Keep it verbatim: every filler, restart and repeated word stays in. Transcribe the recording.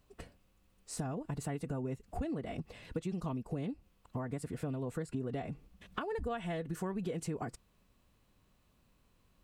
So I decided to go with Quinn Lede, but you can call me Quinn, or I guess if you're feeling a little frisky, Lede. I want to go ahead before we get into our